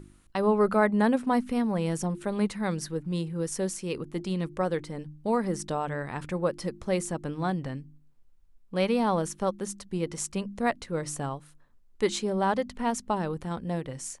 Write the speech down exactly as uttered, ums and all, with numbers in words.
I will regard none of my family as on friendly terms with me who associate with the Dean of Brotherton or his daughter after what took place up in London." Lady Alice felt this to be a distinct threat to herself, but she allowed it to pass by without notice.